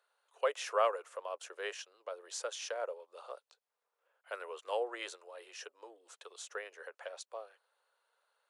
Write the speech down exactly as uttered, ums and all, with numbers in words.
quite shrouded from observation by the recessed shadow of the hut, and there was no reason why he should move till the stranger had passed by.